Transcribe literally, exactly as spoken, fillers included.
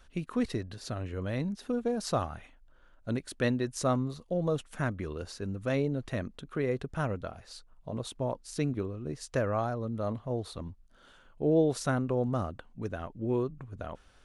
He quitted Saint-Germain's for Versailles, and expended sums almost fabulous in the vain attempt to create a paradise on a spot singularly sterile and unwholesome, all sand or mud, without wood, without